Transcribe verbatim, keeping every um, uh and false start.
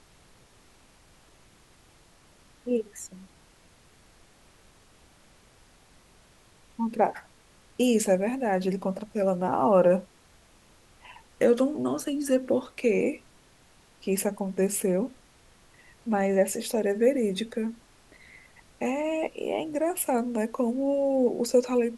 Isso. Contrato. Isso é verdade, ele contratou ela na hora. Eu não, não sei dizer por quê que isso aconteceu, mas essa história é verídica. É, e é engraçado, né? Como o seu talento